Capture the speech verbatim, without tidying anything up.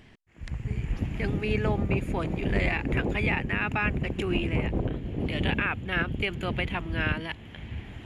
ยังมีลมมีฝนอยู่เลยอะถังขยะหน้าบ้านกระจุยเลยอะเดี๋ยวจะอาบน้ำเตรียมตัวไปทำงานละ